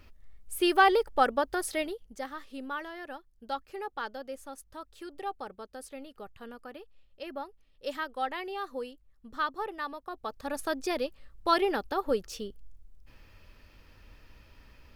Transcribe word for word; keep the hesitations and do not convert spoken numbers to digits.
ଶିୱାଲିକ୍ ପର୍ବତଶ୍ରେଣୀ, ଯାହା ହିମାଳୟର ଦକ୍ଷିଣ ପାଦଦେଶସ୍ଥ କ୍ଷୁଦ୍ର ପର୍ବତଶ୍ରେଣୀ ଗଠନ କରେ ଏବଂ ଏହା ଗଡ଼ାଣିଆ ହୋଇ ଭାଭର୍ ନାମକ ପଥରସଜ୍ଜାରେ ପରିଣତ ହୋଇଛି ।